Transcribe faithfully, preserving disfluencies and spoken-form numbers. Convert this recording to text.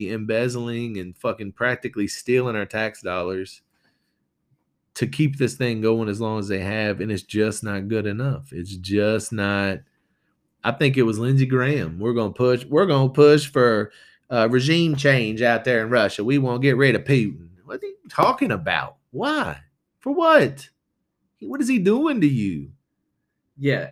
embezzling and fucking practically stealing our tax dollars to keep this thing going as long as they have, and it's just not good enough. It's just not. I think it was Lindsey Graham. We're gonna push. We're gonna push for uh, regime change out there in Russia. We won't get rid of Putin. What are you talking about? Why? For what? What is he doing to you? Yeah,